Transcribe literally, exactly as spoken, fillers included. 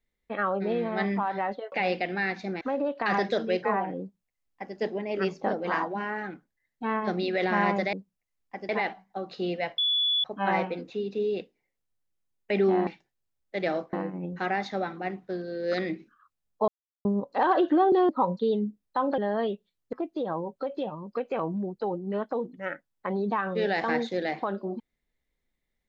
ไม่เอาอืไม่มมันพอแล้วใช่ไหมไกลกันมากใช่ไหมไม่ได้ไกลอาจจะจดไม่ได้ไกลไว้ก่อนอาจจะจดไว้ในอ่ะลิสต์เผื่อเวลาจดไว้ว่างใช่เผื่อมีเวลาใช่จะได้อาจจะได้แบบโอเคแบบเข้าใช่ไปเป็นที่ที่ไปดูใช่แต่เดี๋ยวใพระช่ราชวังบ้านปืนเอออีกเรื่องหนึ่งของกินต้องไปเลยก๋วยเตี๋ยวก๋วยเตี๋ยวก๋วยเตี๋ยวหมูตุ๋นเนื้อตุ๋นน่ะอันนี้ดังชื่ออะไรต้องคะชื่ออะไรคนกรุง